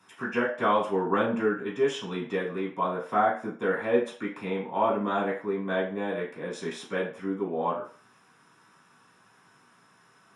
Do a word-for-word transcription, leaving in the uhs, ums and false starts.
Projectiles were rendered additionally deadly by the fact that their heads became automatically magnetic as they sped through the water.